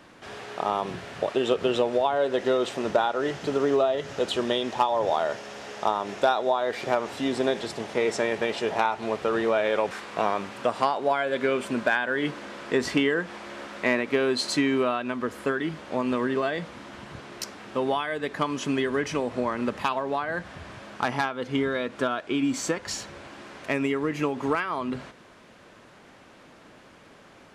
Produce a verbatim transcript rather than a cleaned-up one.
Um, there's, a, there's a wire that goes from the battery to the relay. That's your main power wire. Um, that wire should have a fuse in it just in case anything should happen with the relay. It'll, um, the hot wire that goes from the battery is here, and it goes to uh, number thirty on the relay. The wire that comes from the original horn, the power wire, I have it here at uh, eighty-six, and the original ground